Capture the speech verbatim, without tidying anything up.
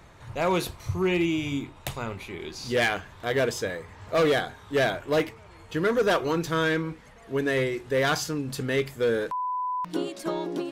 That was pretty clown shoes. Yeah, I gotta say. Oh yeah, yeah. Like, do you remember that one time when they they asked them to make the? He told me.